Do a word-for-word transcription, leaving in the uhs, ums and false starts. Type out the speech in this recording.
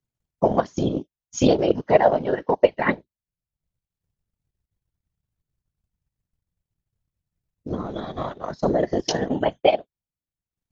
¿Cómo así? Si él me dijo que era dueño de Copetran. No, no, no, no, eso merece ser un bestero.